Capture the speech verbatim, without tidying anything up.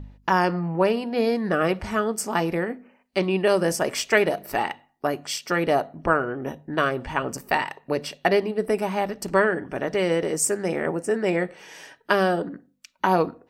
I'm weighing in nine pounds lighter. And you know that's like straight up fat, like straight up burned nine pounds of fat, which I didn't even think I had it to burn, but I did. It's in there. What's in there? Um, I,